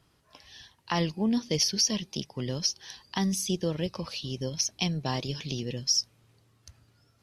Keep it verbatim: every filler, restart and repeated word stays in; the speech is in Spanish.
Algunos de sus artículos han sido recogidos en varios libros.